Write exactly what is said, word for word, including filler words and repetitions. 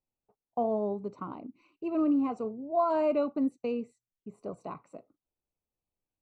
all the time. Even when he has a wide open space, he still stacks it.